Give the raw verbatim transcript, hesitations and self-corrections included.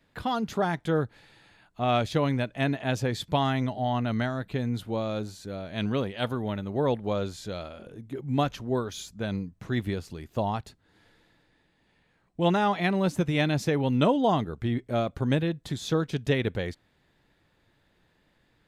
contractor, uh, showing that N S A spying on Americans was, uh, and really everyone in the world, was uh, much worse than previously thought. Well, now analysts at the N S A will no longer be uh, permitted to search a database